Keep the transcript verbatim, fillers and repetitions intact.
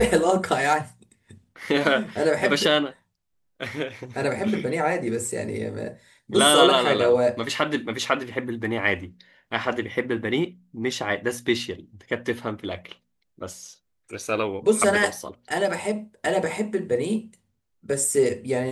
علاقة يعني. انا يا باشا بحب انا. انا بحب البانيه عادي، بس يعني ما- بص لا اقول لا لك لا لا حاجة. لا، هو مفيش حد مفيش حد بيحب البانيه عادي. اي حد بيحب البانيه مش عادي، ده سبيشال، انت كده بتفهم في الاكل. بس رسالة بص وحبيت انا اوصلها. انا بحب انا بحب البانيه، بس يعني